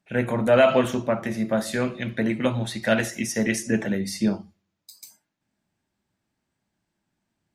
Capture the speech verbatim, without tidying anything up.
Recordada por su participación en películas musicales y series de televisión.